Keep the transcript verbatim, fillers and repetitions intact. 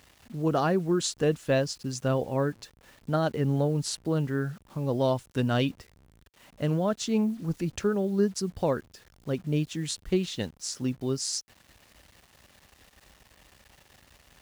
Would I were steadfast as thou art, not in lone splendor hung aloft the night, and watching with eternal lids apart, like nature's patient, sleepless